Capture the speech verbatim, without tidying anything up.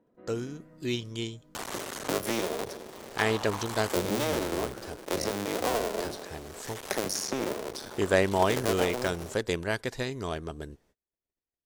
Tứ uy nghi. Ai trong chúng ta cũng muốn mình thật đẹp, thật hạnh phúc. Vì vậy mỗi người cần phải tìm ra cái thế ngồi mà mình